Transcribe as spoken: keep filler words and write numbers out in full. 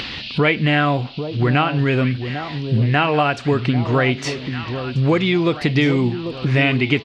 Right now, we're not in rhythm. Not a lot's working great. What do you look to do then to get